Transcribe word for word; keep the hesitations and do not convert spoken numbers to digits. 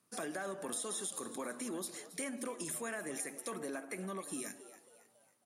respaldado por socios corporativos dentro y fuera del sector de la tecnología.